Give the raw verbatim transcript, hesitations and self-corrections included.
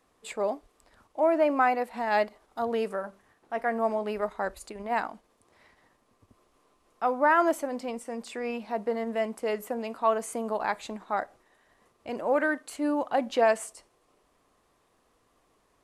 neutral, or they might have had a lever like our normal lever harps do now. Around the seventeenth century had been invented something called a single action harp. In order to adjust